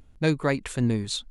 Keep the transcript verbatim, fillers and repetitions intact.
No great for news.